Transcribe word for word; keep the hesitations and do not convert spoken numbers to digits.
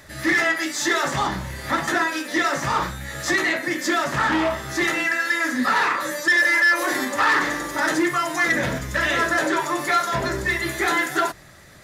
그에 비춰서 항상 이겨서 진에 비춰서 진이는 losing 진이는 winning 하지만 winner 난 가사 조금 까먹었으니까